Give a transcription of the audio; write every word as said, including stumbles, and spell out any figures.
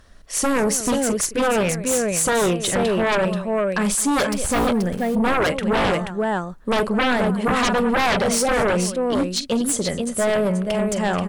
So speaks so experience, sage, sage and, hoary. and hoary. I see it I plainly, see it know it well, it well. Like one like who, having read a story, story each incident, each incident therein can tell.